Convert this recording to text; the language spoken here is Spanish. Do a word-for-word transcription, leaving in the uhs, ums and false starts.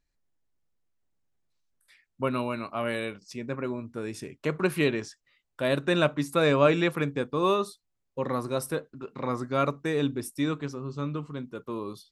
Bueno, bueno, a ver, siguiente pregunta. Dice, ¿qué prefieres? ¿Caerte en la pista de baile frente a todos o rasgaste, rasgarte el vestido que estás usando frente a todos?